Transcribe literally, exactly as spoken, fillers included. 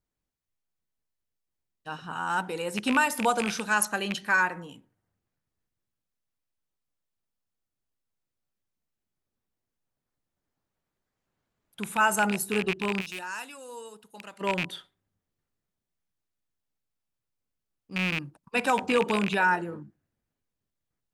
Aham, beleza. E que mais tu bota no churrasco além de carne? Tu faz a mistura do pão de alho ou tu compra pronto? Hum. Como é que é o teu pão de alho?